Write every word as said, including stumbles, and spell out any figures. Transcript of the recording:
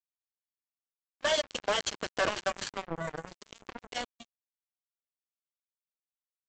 Знаю, иначе осторожно высунул голову.